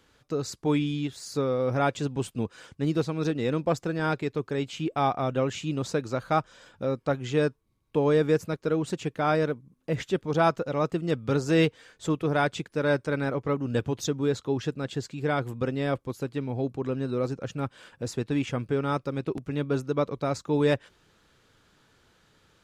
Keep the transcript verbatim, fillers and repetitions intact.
spojí s hráči z Bostonu. Není to samozřejmě jenom Pastrňák, je to Krejčí a, a další Nosek, Zacha, takže to je věc, na kterou se čeká, je ještě pořád relativně brzy. Jsou to hráči, které trenér opravdu nepotřebuje zkoušet na českých hrách v Brně a v podstatě mohou podle mě dorazit až na světový šampionát. Tam je to úplně bez debat. Otázkou je,